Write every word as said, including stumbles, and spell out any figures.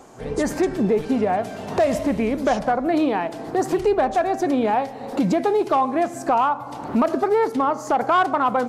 स्थिति देखी जाए तो स्थिति बेहतर नहीं आए। स्थिति बेहतर ऐसे नहीं आए कि जितनी कांग्रेस का मध्य प्रदेश में सरकार बनावे